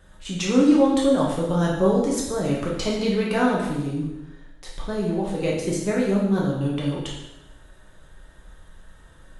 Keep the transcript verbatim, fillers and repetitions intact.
She drew you onto an offer by a bold display of pretended regard for you, to play you off against this very young man, no doubt.